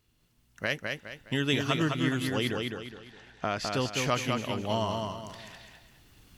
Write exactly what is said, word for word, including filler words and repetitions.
right? Right? right. Nearly one hundred years later, uh, still uh, chugging along.